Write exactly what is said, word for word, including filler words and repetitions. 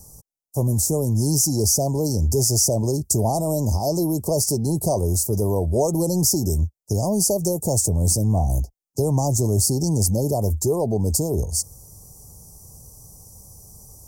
From ensuring easy assembly and disassembly to honoring highly requested new colors for their award-winning seating, they always have their customers in mind. Their modular seating is made out of durable materials